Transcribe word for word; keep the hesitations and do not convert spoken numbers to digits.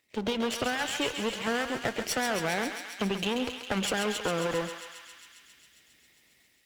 De demonstraasje wurdt hâlden op it Saalbaan en begjint om seis oere.